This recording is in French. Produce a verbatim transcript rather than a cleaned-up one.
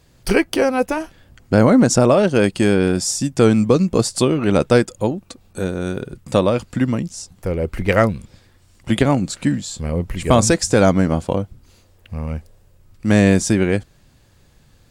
truc, Nathan? Ben oui, mais ça a l'air que si t'as une bonne posture et la tête haute, euh, t'as l'air plus mince. T'as l'air plus grande. Plus grande, excuse. Ben ouais, plus Je grande. pensais que c'était la même affaire. Ah ouais. Mais c'est vrai.